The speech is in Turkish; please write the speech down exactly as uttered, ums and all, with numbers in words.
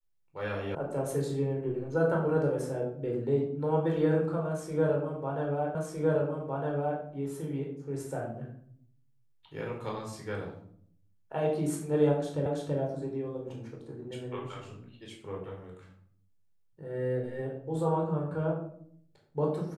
Bayağı iyi. Hatta ses düzenini duydum. Zaten burada mesela belli. No bir yarım kalan sigaramı bana ver. Sigaramı bana ver. Yesi bir freestyle. Yarım kalan sigara. Belki isimleri yanlış, tel- yanlış telaffuz ediyor olabilirim. Çok da Hiç dinlemediğim için problem yok. şimdi. Hiç problem yok. Ee, o zaman kanka Batu